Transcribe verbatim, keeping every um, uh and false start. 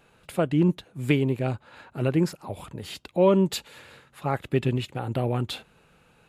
verdient weniger allerdings auch nicht. Und fragt bitte nicht mehr andauernd,